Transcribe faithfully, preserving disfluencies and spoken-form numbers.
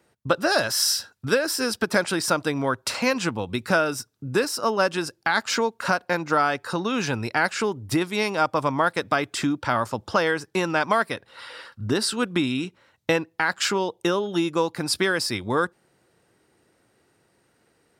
But this, this is potentially something more tangible because this alleges actual cut-and-dry collusion, the actual divvying up of a market by two powerful players in that market. This would be an actual illegal conspiracy. We're